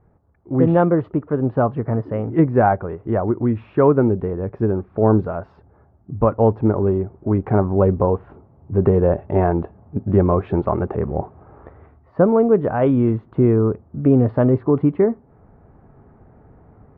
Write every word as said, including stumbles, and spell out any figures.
we the numbers speak for themselves, you're kind of saying. Exactly. Yeah, we, we show them the data because it informs us, but ultimately we kind of lay both the data and the emotions on the table. Some language I use to being a Sunday school teacher,